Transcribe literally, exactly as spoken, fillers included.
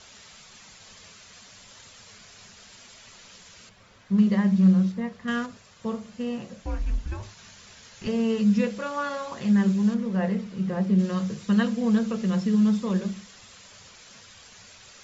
Mira, yo no sé acá porque, por ejemplo, eh, yo he probado en algunos lugares, y te voy a decir, no, son algunos porque no ha sido uno solo,